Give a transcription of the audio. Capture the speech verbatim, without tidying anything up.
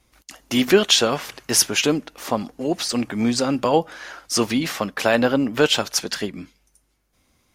Die Wirtschaft ist bestimmt vom Obst- und Gemüseanbau sowie von kleineren Wirtschaftsbetrieben.